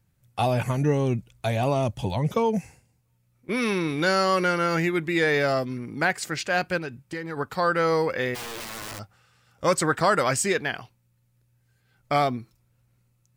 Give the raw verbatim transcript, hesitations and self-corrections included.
Alejandro Ayala Polanco? Mm, no, no, no. He would be a um, Max Verstappen, a Daniel Ricciardo, a... Uh, oh, it's a Ricciardo. I see it now. Um,